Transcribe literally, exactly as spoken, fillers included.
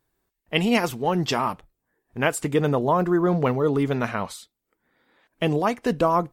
And he has one job, and that's to get in the laundry room when we're leaving the house. And like the dog